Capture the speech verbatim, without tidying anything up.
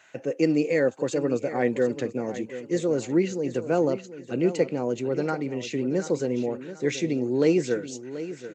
At the, in the air, of course, everyone knows the Iron Dome technology. Israel has recently developed a new technology where they're not even shooting missiles anymore. They're shooting lasers.